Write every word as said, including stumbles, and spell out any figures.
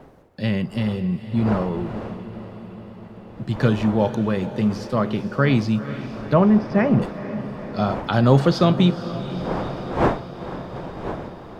and and you know, because you walk away, things start getting crazy, don't entertain it. Uh, I know for some people,